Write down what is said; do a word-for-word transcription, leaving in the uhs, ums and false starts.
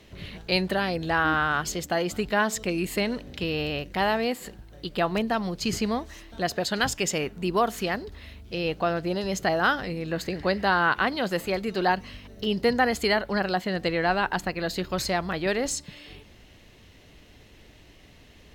entra en las estadísticas que dicen que cada vez y que aumenta muchísimo las personas que se divorcian eh, cuando tienen esta edad, eh, los cincuenta años, decía el titular, intentan estirar una relación deteriorada hasta que los hijos sean mayores.